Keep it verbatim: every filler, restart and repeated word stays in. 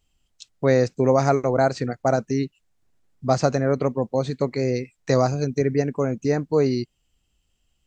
pues tú lo vas a lograr. Si no es para ti, vas a tener otro propósito que te vas a sentir bien con el tiempo y